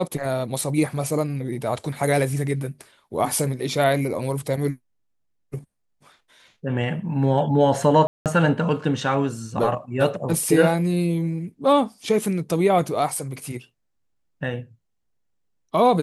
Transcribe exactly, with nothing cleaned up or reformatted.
كمصابيح مثلا ده هتكون حاجة لذيذة جدا، وأحسن من الإشعاع اللي الأنوار بتعمله. تمام. مو- مواصلات مثلا، انت قلت مش عاوز عربيات او بس كده. يعني اه شايف إن الطبيعة هتبقى أحسن بكتير. ايوه. اه